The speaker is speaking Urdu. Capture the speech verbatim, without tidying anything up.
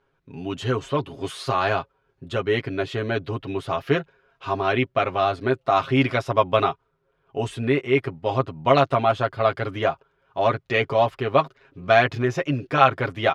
مجھے اس وقت غصہ آیا جب ایک نشے میں دھت مسافر ہماری پرواز میں تاخیر کا سبب بنا۔ اس نے ایک بہت بڑا تماشا کھڑا کر دیا اور ٹیک آف کے وقت بیٹھنے سے انکار کر دیا۔